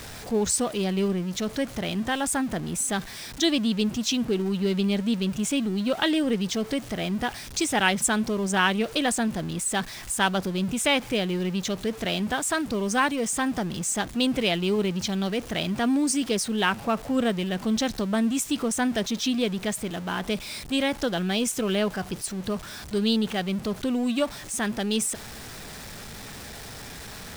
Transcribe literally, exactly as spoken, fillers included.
corso e alle ore diciotto e trenta la Santa Messa. Giovedì venticinque luglio e venerdì ventisei luglio alle ore diciotto e trenta ci sarà il Santo Rosario e la Santa Messa. Sabato ventisette alle ore diciotto e trenta Santo Rosario e Santa Messa, mentre alle ore diciannove e trenta musiche sull'acqua a cura del concerto bandistico Santa Cecilia di Castellabate, diretto dal maestro Leo Capezzuto. Domenica ventotto luglio Santa Messa